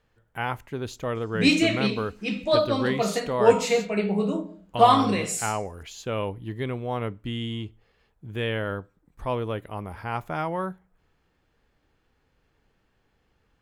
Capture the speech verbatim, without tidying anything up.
after the start of the race. Remember that the race starts on the hour. So you're going to want to be there probably like on the half hour.